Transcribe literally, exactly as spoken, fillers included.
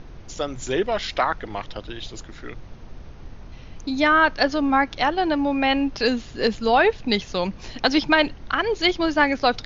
dann selber stark gemacht, hatte ich das Gefühl. Ja, also Mark Allen im Moment, es, es läuft nicht so. Also ich meine, an sich muss ich sagen, es läuft